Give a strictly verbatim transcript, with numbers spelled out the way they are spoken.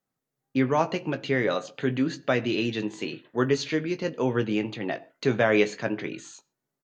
Erotic materials produced by the agency were distributed over the Internet to various countries.